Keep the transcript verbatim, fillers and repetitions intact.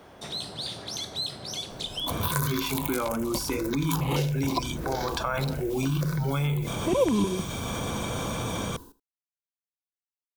Haitian Creole you say oui, lady, one more time. Oui, moi.